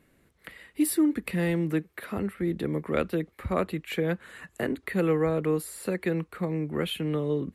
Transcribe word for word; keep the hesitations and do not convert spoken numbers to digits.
He soon became the country Democratic Party chair and Colorado's second congressional